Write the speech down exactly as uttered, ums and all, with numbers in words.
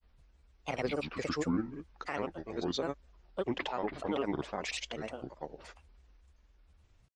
Er wird gestohlen, keine Hose und getaucht von anderen Veranstaltungen auf.